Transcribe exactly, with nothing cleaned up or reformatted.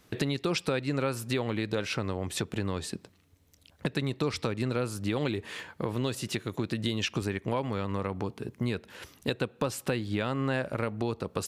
Это не то, что один раз сделали, и дальше оно вам все приносит. Это не то, что один раз сделали, вносите какую-то денежку за рекламу, и оно работает. Нет, это постоянная работа,